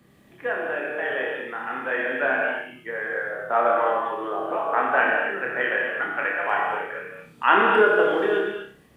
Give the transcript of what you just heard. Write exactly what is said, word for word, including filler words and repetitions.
அந்த ரிட்டைலேஷன் அந்த எந்த அணிக்கு சாதகமாக சொல்லலாமோ அந்த அணிக்கு ரிட்டைலேஷன் கிடைக்க வாய்ப்பு இருக்குது. அன்று அந்த முடிவு